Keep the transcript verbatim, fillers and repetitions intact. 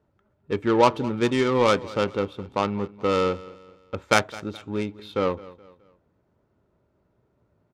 If you're watching the video, I decided to have some fun with the effects this week, so